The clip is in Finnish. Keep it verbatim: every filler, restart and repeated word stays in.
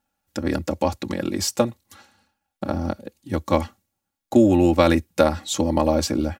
tapahtumien listan, ää, joka kuuluu välittää suomalaisille